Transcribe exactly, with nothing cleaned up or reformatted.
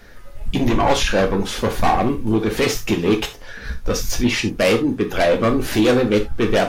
In dem Ausschreibungsverfahren wurde festgelegt, dass zwischen beiden Betreibern faire Wettbewerb